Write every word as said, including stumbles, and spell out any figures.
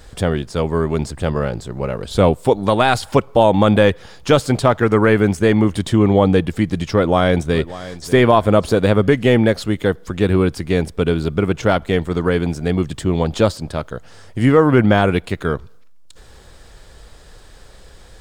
September, it's over when September ends or whatever. So fo- the last football Monday, Justin Tucker, the Ravens, they move to two and one. They defeat the Detroit Lions. They Lions, stave they off an upset. They have a big game next week. I forget who it's against, but it was a bit of a trap game for the Ravens, and they moved to two and one. Justin Tucker. If you've ever been mad at a kicker,